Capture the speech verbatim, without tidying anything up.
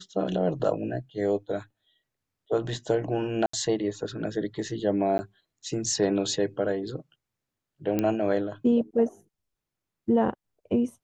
gusta, la verdad, una que otra. ¿Tú has visto alguna serie? Esta es una serie que se llama Sin senos si hay paraíso, de una novela. Sí, pues la he visto